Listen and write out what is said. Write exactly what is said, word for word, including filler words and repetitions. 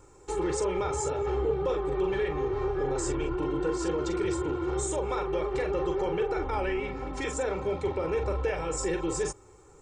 Destruição em massa, o bug do milênio, o nascimento do terceiro anticristo, somado à queda do cometa Halley, fizeram com que o planeta Terra se reduzisse